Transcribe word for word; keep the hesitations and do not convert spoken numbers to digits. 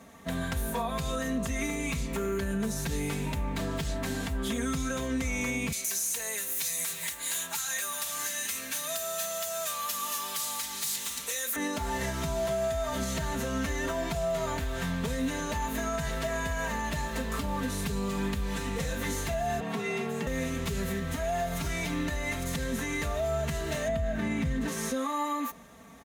falling deeper in the sleep. You don't need to say a thing, I already know. Every light in the world shines a little more when you're laughing like that at the corner store. Every step we take, every breath we make turns the ordinary into something.